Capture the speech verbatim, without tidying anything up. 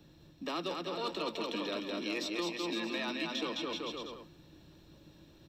dado otra oportunidad y esto me han dicho.